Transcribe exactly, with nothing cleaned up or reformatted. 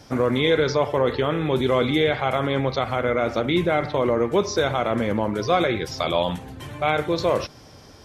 سخنرانی رضا خوراکیان مدیرعالی حرم مطهر رضوی در تالار قدس حرم امام رضا علیه السلام برگزار شد.